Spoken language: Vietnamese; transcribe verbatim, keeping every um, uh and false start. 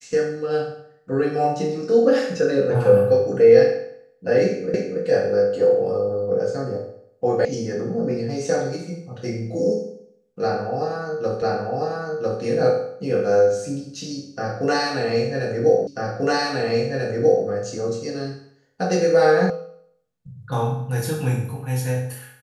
xem uh, Doraemon trên YouTube ấy, cho nên là kiểu nó có phụ đề ấy. Đấy, với, với cả là kiểu uh, gọi là sao nhỉ? Hồi bé thì đúng là mình hay xem những cái phim hoạt hình cũ là nó lồng là nó lồng tiếng thật, như kiểu là Shinichi à, Conan này, hay là cái bộ à, Conan này, hay là cái bộ mà chiếu trên uh, hát tê vê ba ấy. Có, ngày trước mình cũng hay xem.